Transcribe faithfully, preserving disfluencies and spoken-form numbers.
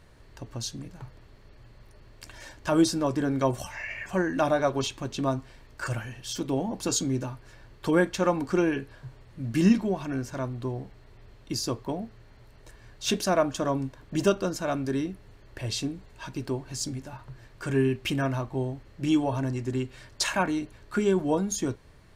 덮었습니다. 다윗은 어디론가 훨훨 날아가고 싶었지만 그럴 수도 없었습니다. 도액처럼 그를 밀고 하는 사람도 있었고 십사람처럼 믿었던 사람들이 배신하기도 했습니다. 그를 비난하고 미워하는 이들이 차라리 그의 원수였